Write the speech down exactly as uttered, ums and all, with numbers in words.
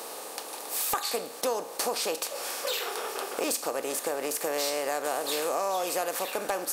Fucking don't push it. He's covered, he's covered, he's covered. Oh, he's on a fucking bounce.